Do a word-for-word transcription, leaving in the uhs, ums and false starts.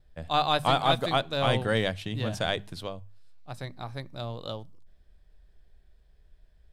Yeah. I, I think, I, I, think I, I agree. Actually, yeah. went to eighth as well. I think I think they'll they'll